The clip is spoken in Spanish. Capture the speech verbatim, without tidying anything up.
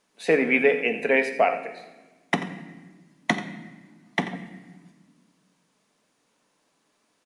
se divide en tres partes.